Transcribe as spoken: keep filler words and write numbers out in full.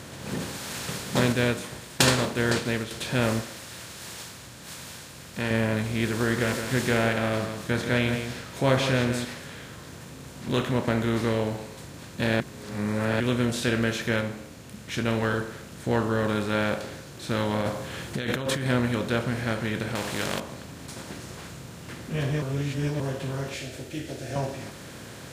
My dad's friend up there, his name is Tim. And he's a very good, good guy. Uh, if you guys got any questions, look him up on Google. And uh, if you live in the state of Michigan, you should know where Ford Road is at. So uh, yeah, go to him. He'll definitely be happy to help you out. And he'll lead you in the right direction for people to help you.